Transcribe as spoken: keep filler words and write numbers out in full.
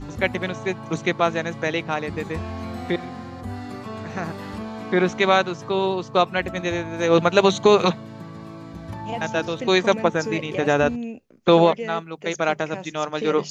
उसका टिफिन उसके उसके पास जाने से पहले ही खा लेते थे। फिर फिर उसके बाद उसको उसको अपना टिफिन दे देते थे, मतलब उसको था तो उसको ये सब पसंद ही नहीं था ज्यादा, तो वो अपना हम लोग का ही पराठा सब्जी नॉर्मल जो